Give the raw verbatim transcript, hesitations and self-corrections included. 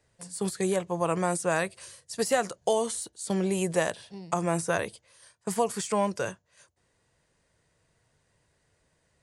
som ska hjälpa våra mensvärk. Speciellt oss som lider mm. av mensvärk. För folk förstår inte.